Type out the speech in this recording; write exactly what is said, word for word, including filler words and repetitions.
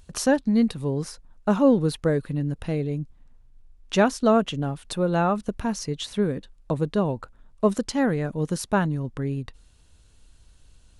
At certain intervals, a hole was broken in the paling, just large enough to allow of the passage through it of a dog, of the terrier or the spaniel breed.